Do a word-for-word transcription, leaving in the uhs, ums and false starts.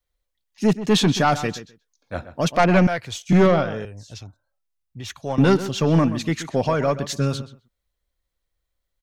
Det, det synes jeg er fedt. Ja. Også bare det der med at kan styre, øh, altså, vi skruer ned for zonerne, vi skal ikke skrue højt op et sted. Så.